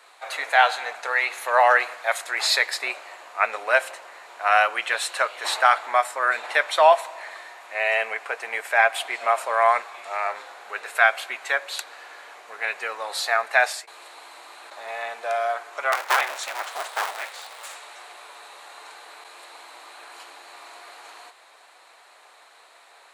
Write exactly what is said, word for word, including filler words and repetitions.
two thousand three Ferrari F three sixty on the lift. Uh, we just took the stock muffler and tips off, and we put the new FabSpeed muffler on um, with the FabSpeed tips. We're going to do a little sound test and uh, put it on a tank and see how much horsepower it makes.